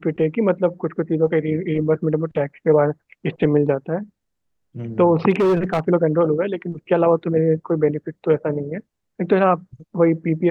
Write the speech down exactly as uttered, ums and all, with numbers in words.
Benefit है कि मतलब कुछ कुछ चीज़ों के रिइम्बर्समेंट में टैक्स के बाद इससे मिल जाता है। तो हम्म। उसी की वजह से काफ़ी लोग एनरोल हुए हैं, लेकिन उसके अलावा तो मेरे कोई बेनिफिट तो ऐसा नहीं है। एक तो है ना, वही पीपीएफ